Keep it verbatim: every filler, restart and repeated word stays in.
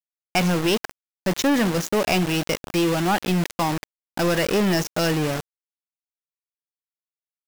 At her wake, her children were so angry that they were not informed about her illness earlier.